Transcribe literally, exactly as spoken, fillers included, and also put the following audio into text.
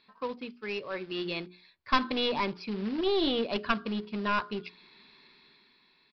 cruelty-free or vegan company. And to me, a company cannot be